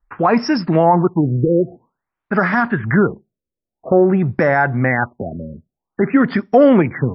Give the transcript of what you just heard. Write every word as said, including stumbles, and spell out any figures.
twice as long with results that are half as good. Holy bad math, that man. If you were to only tune